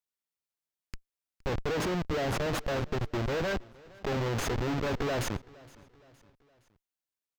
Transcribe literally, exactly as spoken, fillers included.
Ofrecen plazas tanto en primera como en segunda clase.